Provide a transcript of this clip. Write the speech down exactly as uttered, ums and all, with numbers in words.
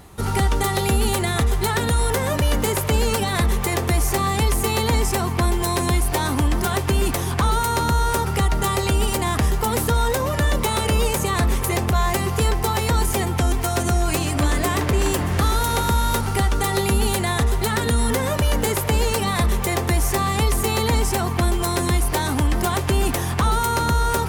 Catalina, la luna mi testiga, te pesa el silencio cuando no está junto a ti. Oh, Catalina, con solo una caricia se para el tiempo, yo siento todo igual a ti. Oh, Catalina, la luna mi testiga, te pesa el silencio cuando no está junto a ti. Oh,